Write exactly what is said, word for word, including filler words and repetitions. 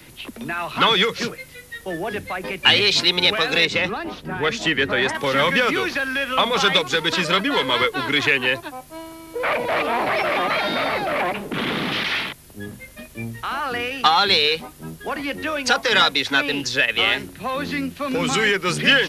No już! A jeśli mnie pogryzie? Właściwie to jest pora obiadu. A może dobrze by ci zrobiło małe ugryzienie? Oli, co ty robisz na tym drzewie? Pozuję do zdjęcia.